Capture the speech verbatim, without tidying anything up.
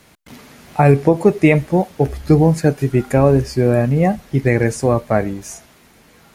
Al poco tiempo obtuvo un certificado de ciudadanía y regresó a París.